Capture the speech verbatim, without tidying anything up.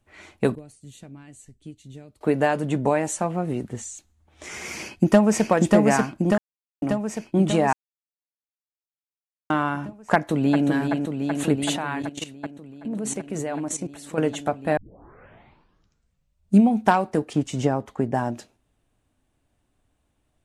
Eu gosto de chamar esse kit de autocuidado de boia salva-vidas. Então você pode então pegar você, então, um, então você, um então diário, uma então cartolina, cartolina, flipchart, como você quiser, uma simples folha de papel, e montar o teu kit de autocuidado.